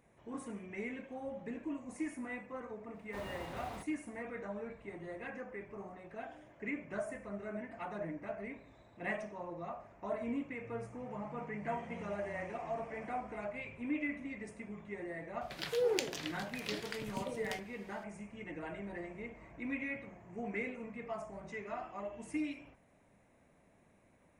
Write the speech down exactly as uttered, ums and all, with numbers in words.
उस मेल को बिल्कुल उसी समय पर ओपन किया जाएगा, उसी समय पर डाउनलोड किया जाएगा जब पेपर होने का करीब दस से पंद्रह मिनट, आधा घंटा करीब रह चुका होगा। और इन्हीं पेपर्स को वहां पर प्रिंट आउट निकाला जाएगा और प्रिंट आउट करा के इमीडिएटली डिस्ट्रीब्यूट किया जाएगा। ना कि पेपर कहीं और से आएंगे, ना किसी की निगरानी में रहेंगे, इमीडिएट वो मेल उनके पास पहुंचेगा और उसी